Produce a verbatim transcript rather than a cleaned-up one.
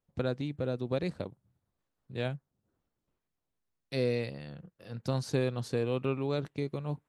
para ti y para tu pareja, ¿ya? Eh, entonces, no sé, el otro lugar que conozco